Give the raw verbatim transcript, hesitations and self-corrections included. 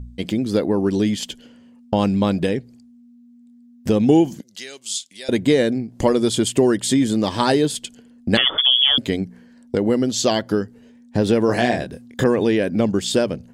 rankings that were released on Monday. The move gives, yet again, part of this historic season, the highest national ranking that women's soccer has ever had, currently at number seven.